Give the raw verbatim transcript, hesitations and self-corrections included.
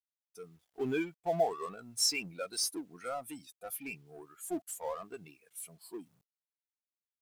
och nu på morgonen singlade stora vita flingor fortfarande ner från skyn.